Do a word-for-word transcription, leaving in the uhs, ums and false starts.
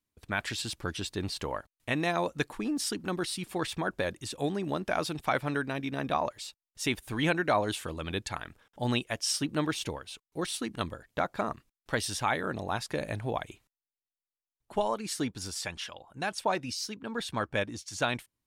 with mattresses purchased in-store. And now, the Queen Sleep Number C four Smart Bed is only one thousand five hundred ninety-nine dollars. Save three hundred dollars for a limited time, only at Sleep Number stores or sleep number dot com. Prices higher in Alaska and Hawaii. Quality sleep is essential, and that's why the Sleep Number Smart Bed is designed